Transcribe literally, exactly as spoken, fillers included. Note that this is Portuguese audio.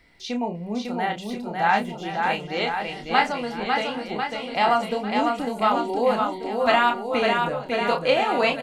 estimam muito, né, a dificuldade de aprender, mas ao mesmo tempo elas dão muito valor para a perda. Então eu, hein?